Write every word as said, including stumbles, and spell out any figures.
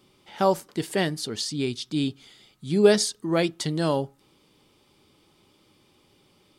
Health Defense, or C H D, U S Right to Know,